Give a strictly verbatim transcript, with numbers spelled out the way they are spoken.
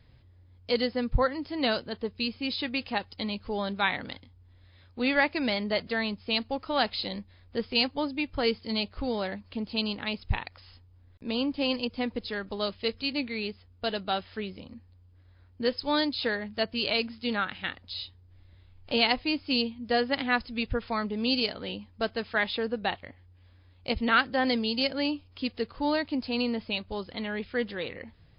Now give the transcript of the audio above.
It is important to note that the feces should be kept in a cool environment. We recommend that during sample collection, the samples be placed in a cooler containing ice packs. Maintain a temperature below fifty degrees but above freezing. This will ensure that the eggs do not hatch. A F E C doesn't have to be performed immediately, but the fresher the better. If not done immediately, keep the cooler containing the samples in a refrigerator.